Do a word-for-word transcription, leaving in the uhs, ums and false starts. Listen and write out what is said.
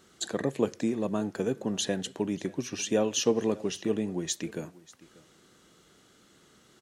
que reflectir la manca de consens politicosocial sobre la qüestió lingüística.